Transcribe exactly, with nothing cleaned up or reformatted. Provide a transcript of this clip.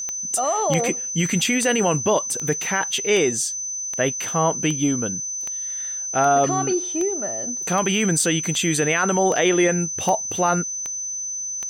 Oh. You can, you can choose anyone, but the catch is they can't be human. Um, they can't be human? Can't be human, so you can choose any animal, alien, pot, plant.